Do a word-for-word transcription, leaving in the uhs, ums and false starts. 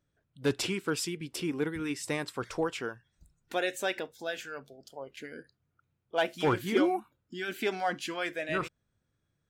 The T for C B T literally stands for torture. But it's like a pleasurable torture. Like you for would you? feel you would feel more joy than You're any